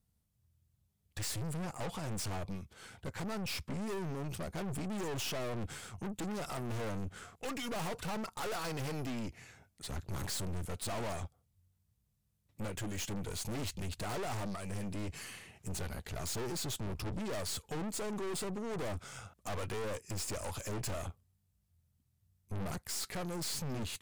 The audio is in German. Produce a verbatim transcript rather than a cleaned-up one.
Deswegen will er auch eins haben. Da kann man spielen und man kann Videos schauen und Dinge anhören. Und überhaupt haben alle ein Handy, sagt Max und er wird sauer. Natürlich stimmt das nicht. Nicht alle haben ein Handy. In seiner Klasse ist es nur Tobias und sein großer Bruder. Aber der ist ja auch älter. Max kann es nicht